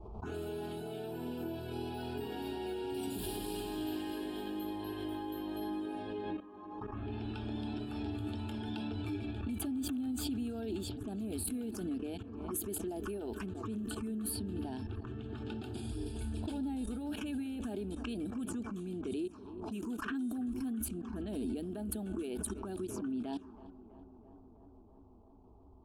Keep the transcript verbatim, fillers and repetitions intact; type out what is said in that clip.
이천이십년 십이월 이십삼일 수요일 저녁에 에스비에스 라디오 간추린 주요 뉴스입니다. 코로나십구로 해외에 발이 묶인 호주 국민들이 귀국 항공편 증편을 연방정부에 촉구하고 있습니다.